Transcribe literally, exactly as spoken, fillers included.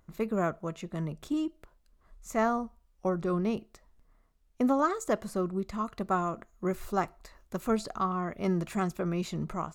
Figure out what you're going to keep, sell, or donate. In the last episode, we talked about reflect, the first R in the transformation process.